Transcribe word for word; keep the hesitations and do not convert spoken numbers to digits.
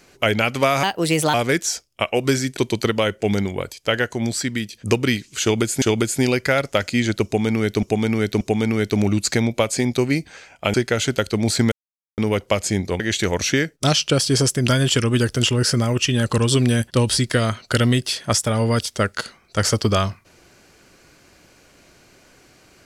Aj nadváha už je zlá vec a obezitu to treba aj pomenúvať. Tak ako musí byť dobrý všeobecný, všeobecný lekár taký, že to pomenuje, to pomenuje, to pomenuje tomu ľudskému pacientovi a tej kaše, tak to musíme pomenovať pacientom. Tak ešte horšie. Našťastie sa s tým dá niečo robiť, ak ten človek sa naučí nejako rozumne toho psíka krmiť a stravovať, tak, tak sa to dá.